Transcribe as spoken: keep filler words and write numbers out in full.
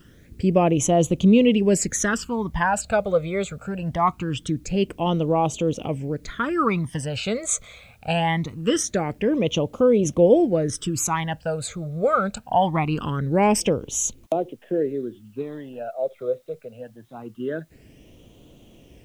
Peabody says the community was successful the past couple of years recruiting doctors to take on the rosters of retiring physicians. And this doctor, Mitchell Curry's goal was to sign up those who weren't already on rosters. Doctor Curry, he was very uh, altruistic and had this idea